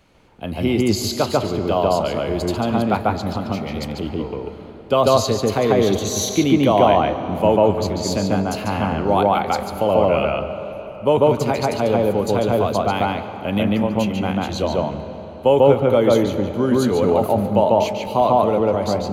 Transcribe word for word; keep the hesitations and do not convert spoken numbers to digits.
And he is disgusted with Darso, who has turned his back on his country and his people. Darso says Taylor is just a skinny guy, and Volkov was going to send that tan right back to follow her. Volkov attacks Taylor before Taylor fights back, and an impromptu match is on. Volkov goes for his brutal and often botched part gorilla press